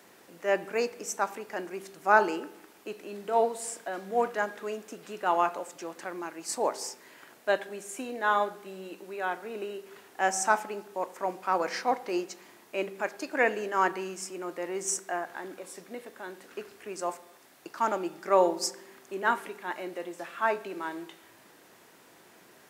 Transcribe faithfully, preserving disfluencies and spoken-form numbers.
the Great East African Rift Valley, it endows uh, more than twenty gigawatt of geothermal resource. But we see now the, we are really uh, suffering from power shortage, and particularly nowadays, you know, there is uh, an, a significant increase of economic growth in Africa, and there is a high demand